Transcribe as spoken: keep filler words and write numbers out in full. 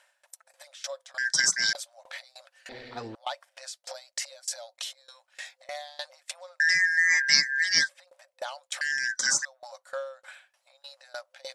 I think short-term has more pain. I like this play, T S L Q. And if you want to do, if you think the downturn in Tesla will occur, you need to pay